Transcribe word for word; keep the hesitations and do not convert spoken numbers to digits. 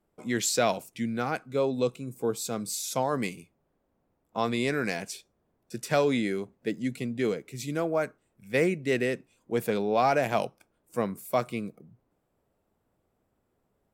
yourself. Do not go looking for some sarmy on the internet to tell you that you can do it. Because you know what? They did it with a lot of help from fucking